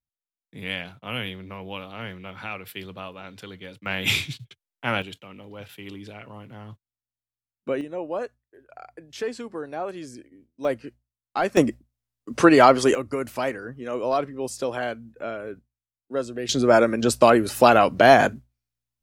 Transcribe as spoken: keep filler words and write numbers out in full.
Yeah, I don't even know what I don't even know how to feel about that until it gets made, and I just don't know where Feely's at right now. But you know what? Chase Hooper, now that he's, like, I think pretty obviously a good fighter. You know, a lot of people still had uh, reservations about him and just thought he was flat out bad.